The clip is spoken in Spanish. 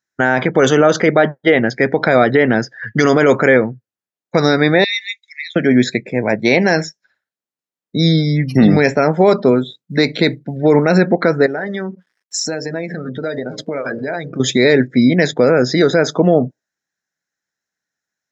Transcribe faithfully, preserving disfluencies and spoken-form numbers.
Nada, que por esos lados que hay ballenas, que hay época de ballenas. Yo no me lo creo. Cuando a mí me dicen eso, yo, yo es que, ¿qué ballenas? Y, y Hmm. muestran fotos de que por unas épocas del año se hacen avistamientos de ballenas por allá, inclusive delfines, cosas así. O sea, es como,